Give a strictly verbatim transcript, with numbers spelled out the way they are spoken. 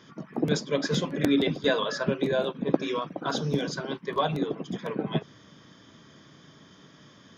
Nuestro acceso privilegiado a esa realidad objetiva hace universalmente válidos nuestros argumentos.